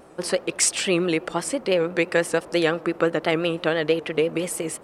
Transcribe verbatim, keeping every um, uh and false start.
Also extremely positive because of the young people that I meet on a day-to-day basis.